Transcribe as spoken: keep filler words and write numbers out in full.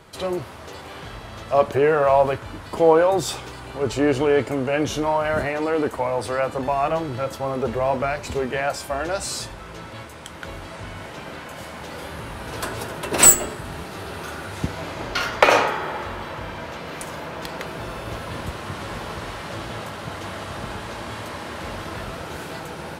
Up here are all the coils, which usually a conventional air handler, the coils are at the bottom. That's one of the drawbacks to a gas furnace.